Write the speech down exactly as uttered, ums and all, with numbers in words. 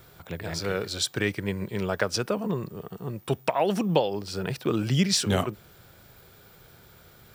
Ja, ze, ze spreken in, in La Gazzetta van een, een totaalvoetbal. Ze zijn echt wel lyrisch ja. over